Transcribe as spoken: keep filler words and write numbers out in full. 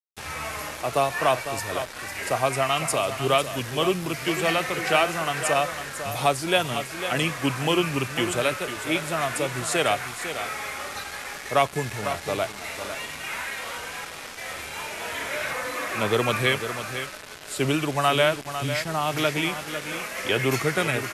आता प्राप्त झाला। सहा जणांचा धुरात गुदमरून मृत्यू झाला तर चार जणांचा भाजल्यानं आणि गुदमरून मृत्यू झाला तर एक जणांचा भिसेरा राखून ठेवण्यात आलाय। नगरमध्ये सिव्हिल रुग्णालयात भीषण आग लागली। या दुर्घटनेत